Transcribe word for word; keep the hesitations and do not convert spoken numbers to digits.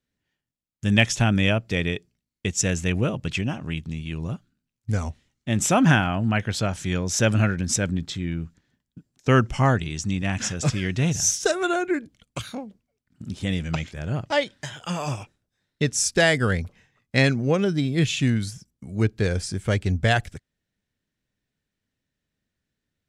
The next time they update it, it says they will, but you're not reading the E U L A. No. And somehow Microsoft feels seven hundred seventy-two third parties need access to your data. seven hundred Oh. You can't even make that up. I oh, it's staggering. And one of the issues with this, if I can back the